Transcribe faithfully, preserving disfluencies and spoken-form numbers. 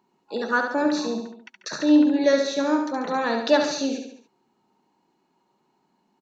Il raconte ses tribulations pendant la guerre civile.